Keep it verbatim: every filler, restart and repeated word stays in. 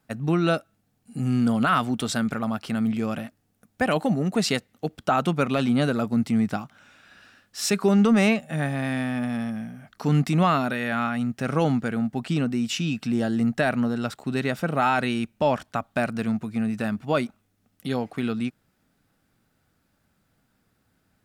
Red Bull non ha avuto sempre la macchina migliore, però comunque si è optato per la linea della continuità. Secondo me eh, continuare a interrompere un pochino dei cicli all'interno della scuderia Ferrari porta a perdere un pochino di tempo. Poi io qui lo dico,